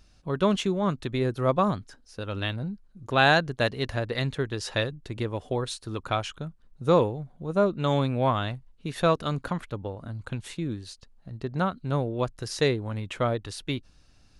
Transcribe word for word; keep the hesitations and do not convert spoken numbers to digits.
"Or don't you want to be a drabant?" said Olenin, glad that it had entered his head to give a horse to Lukashka, though, without knowing why, he felt uncomfortable and confused and did not know what to say when he tried to speak.